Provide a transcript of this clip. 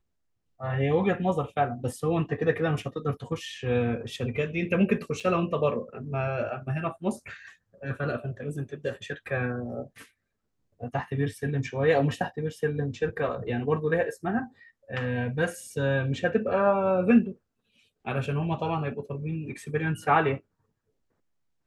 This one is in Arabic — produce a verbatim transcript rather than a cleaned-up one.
هي وجهة نظر فعلا، بس هو انت كده كده مش هتقدر تخش آه، الشركات دي. انت ممكن تخشها لو انت بره، اما اما هنا في مصر آه، فلا، فانت لازم تبدا في شركه تحت بير سلم شويه، او مش تحت بير سلم، شركه يعني برضو ليها اسمها، آه، بس آه، مش هتبقى فيندور، علشان هم طبعا هيبقوا طالبين اكسبيرينس عاليه.